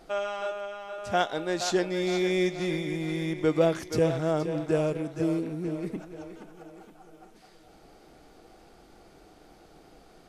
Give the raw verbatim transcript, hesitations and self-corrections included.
طعنه شنیدی به وقت هم دردی